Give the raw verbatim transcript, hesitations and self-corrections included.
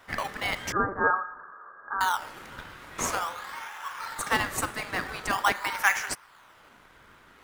open it, dry it out. Um, so it's kind of something that we don't like manufacturers